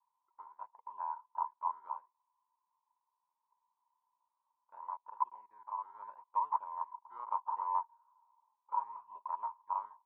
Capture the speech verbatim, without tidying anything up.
Hyvät elää tampparyöt. Tällä presidentinvaalivyöllä toisella pyöräksellä on mukana noin